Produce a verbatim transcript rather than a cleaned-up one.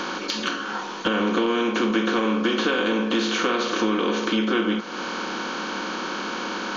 I'm going to become bitter and distrustful of people.